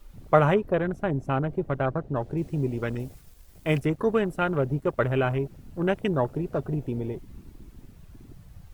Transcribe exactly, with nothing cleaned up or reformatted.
पढ़ाई करण सां इंसान खे फटाफट नौकरी थी मिली वञे ऐं जेको बि इंसान वधीक पढ़ियल आहे उन खे नौकरी तकड़ी थी मिले।